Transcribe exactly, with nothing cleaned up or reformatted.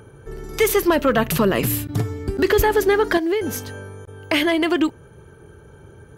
This is my product for life. Because I was never convinced. And I never do.